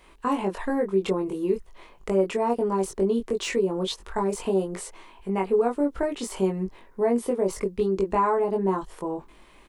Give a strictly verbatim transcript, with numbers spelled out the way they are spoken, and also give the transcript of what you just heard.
"I have heard," rejoined the youth, "that a dragon lies beneath the tree on which the prize hangs, and that whoever approaches him runs the risk of being devoured at a mouthful."